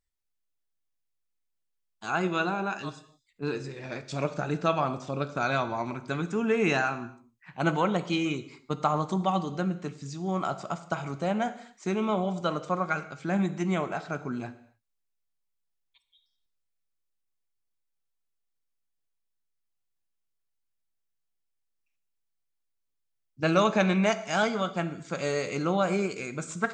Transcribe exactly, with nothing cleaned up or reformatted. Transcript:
ايوه، لا لا الف... اتفرجت عليه طبعا، اتفرجت عليه يا ابو عمرو، انت بتقول ايه يا عم؟ انا بقول لك ايه، كنت على طول بقعد قدام التلفزيون، أتف- افتح روتانا سينما وافضل اتفرج على افلام الدنيا والاخره كلها. ده اللي هو كان النا... ايوه كان ف... آه، اللي هو ايه، بس ده